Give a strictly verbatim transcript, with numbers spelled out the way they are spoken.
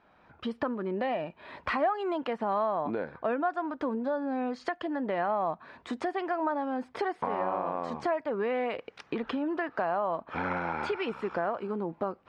비슷한 분인데 다영이님께서 네. 얼마 전부터 운전을 시작했는데요. 주차 생각만 하면 스트레스예요. 아. 주차할 때 왜 이렇게 힘들까요? 아. 팁이 있을까요? 이거는 오빠